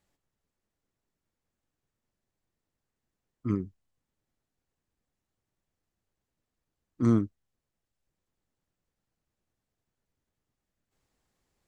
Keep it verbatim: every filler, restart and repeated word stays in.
امم. امم.